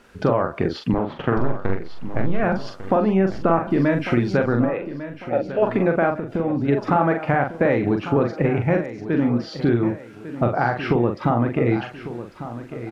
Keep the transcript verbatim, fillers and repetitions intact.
darkest, most horrific, and yes, funniest documentaries ever made. I'm talking about the film The Atomic Cafe, which was a head-spinning stew of actual atomic age.